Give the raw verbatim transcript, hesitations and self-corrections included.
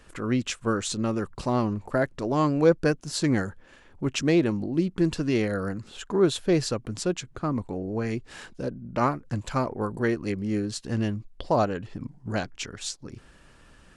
After each verse another clown cracked a long whip at the singer, which made him leap into the air and screw his face up in such a comical way that Dot and Tot were greatly amused and applauded him rapturously.